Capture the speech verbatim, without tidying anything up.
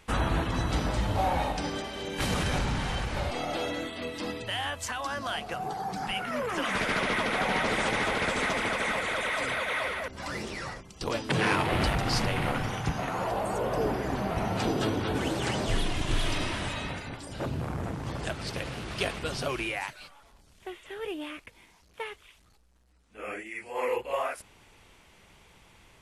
That's how I like them. Big and thump. Do it now, Devastator. Devastator, get the Zodiac. The Zodiac? That's... naive Autobots.